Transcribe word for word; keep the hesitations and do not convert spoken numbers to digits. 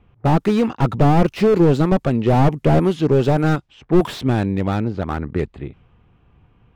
باقٕے یِم اخبار چھِ روزنامہ پنجاب ٹائمز، روزانہ سپوکسمین نِوان زمانہٕ بیترِ۔